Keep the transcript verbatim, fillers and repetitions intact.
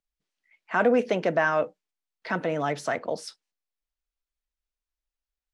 How do we think about company life cycles?